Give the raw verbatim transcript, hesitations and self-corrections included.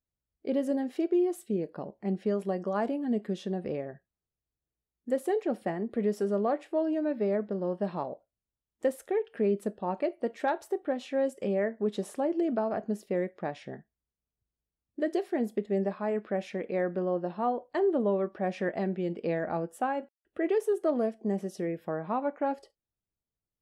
It is an amphibious vehicle and feels like gliding on a cushion of air. The central fan produces a large volume of air below the hull. The skirt creates a pocket that traps the pressurized air, which is slightly above atmospheric pressure. The difference between the higher pressure air below the hull and the lower pressure ambient air outside produces the lift necessary for a hovercraft